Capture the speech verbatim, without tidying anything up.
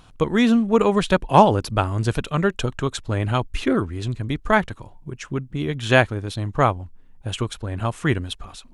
But reason would overstep all its bounds if it undertook to explain how pure reason can be practical, which would be exactly the same problem as to explain how freedom is possible.